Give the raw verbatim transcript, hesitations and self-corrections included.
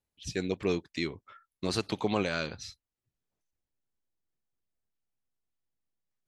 siendo productivo. No sé tú cómo le hagas.